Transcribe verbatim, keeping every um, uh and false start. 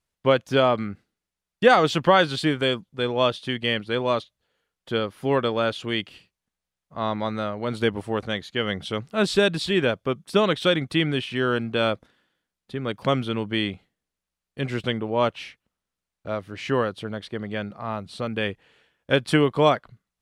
But, um, yeah, I was surprised to see that they, they lost two games. They lost to Florida last week um, on the Wednesday before Thanksgiving. So I was sad to see that. But still an exciting team this year, and uh, a team like Clemson will be interesting to watch uh, for sure. It's our next game again on Sunday at two o'clock.